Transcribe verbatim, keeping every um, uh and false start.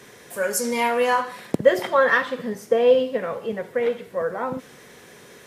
frozen area. This one actually can stay, you know, in the fridge for long.